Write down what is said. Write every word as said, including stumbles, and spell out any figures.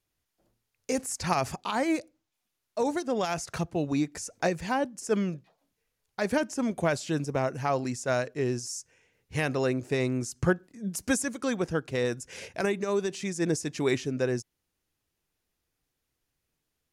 It's tough. I over the last couple weeks, I've had some I've had some questions about how Lisa is handling things, per, specifically with her kids. And I know that she's in a situation that is